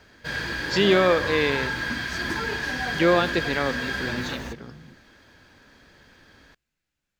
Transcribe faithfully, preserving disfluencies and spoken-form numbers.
Sí, yo, eh, yo antes miraba películas así, pero